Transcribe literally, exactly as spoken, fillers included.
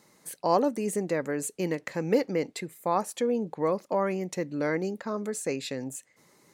All of these endeavors in a commitment to fostering growth-oriented learning conversations